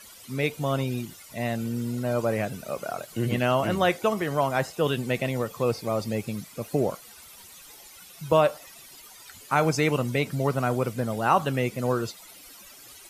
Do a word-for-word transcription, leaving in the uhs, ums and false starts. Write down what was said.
make money and nobody had to know about it, mm-hmm. you know? Mm-hmm. And like, don't get me wrong, I still didn't make anywhere close to what I was making before. But I was able to make more than I would have been allowed to make in order to